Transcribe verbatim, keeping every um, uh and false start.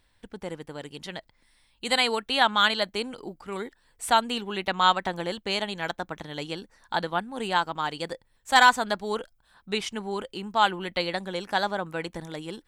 எதிர்ப்பு தெரிவித்து வருகின்றனர். இதனையொட்டி அம்மாநிலத்தின் உக்ருல், சந்தீல் உள்ளிட்ட மாவட்டங்களில் பேரணி நடத்தப்பட்ட நிலையில் அது வன்முறையாக மாறியது. சராசந்தபூர், பிஷ்ணுபூர், இம்பால் உள்ளிட்ட இடங்களில் கலவரம் வெடித்த நிலையில்